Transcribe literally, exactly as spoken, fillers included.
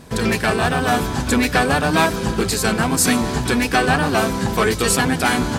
To make a lot of love, to make a lot of love, which is a normal thing. To make a lot of love, for it to summertime.